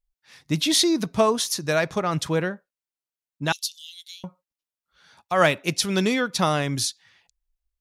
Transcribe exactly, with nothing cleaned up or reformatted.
Did you see the post that I put on Twitter not too long ago? All right. It's from the New York Times.